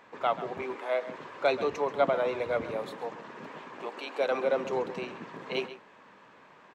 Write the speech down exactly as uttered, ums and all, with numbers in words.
काकू को भी उठाया। कल तो चोट का पता नहीं लगा भैया उसको, क्योंकि गरम गरम चोट थी। एक